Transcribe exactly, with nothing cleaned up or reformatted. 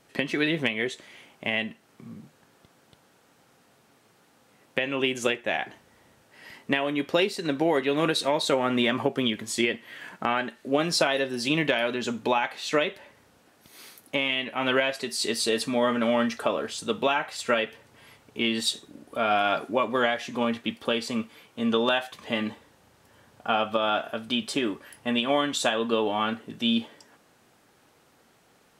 pinch it with your fingers and bend the leads like that. Now when you place it in the board, you'll notice also on the, I'm hoping you can see it, on one side of the Zener diode there's a black stripe, and on the rest it's, it's, it's more of an orange color. So the black stripe is uh, what we're actually going to be placing in the left pin of, uh, of D two, and the orange side will go on the